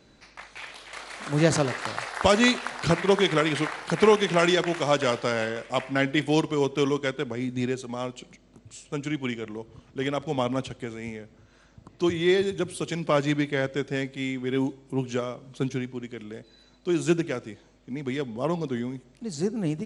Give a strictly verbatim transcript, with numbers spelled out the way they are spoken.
मुझे ऐसा लगता है। पाजी, खतरों के खिलाड़ी खतरों के खिलाड़ी आपको कहा जाता है, आप चौरानवे पे होते हो, लोग कहते हैं भाई धीरे से मार, सेंचुरी पूरी कर लो, लेकिन आपको मारना छक्के से ही है। तो ये जब सचिन पाजी भी कहते थे कि मेरे रुक जा, सेंचुरी पूरी कर ले, तो ये जिद क्या थी? नहीं भैया मारूंगा तो यूं ही। जिद नहीं थी,